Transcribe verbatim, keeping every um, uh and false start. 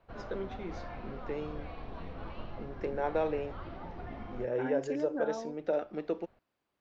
Basicamente isso, não tem, não tem nada além. E aí, Ah, às que vezes, aparece legal. muita, muita oportunidade.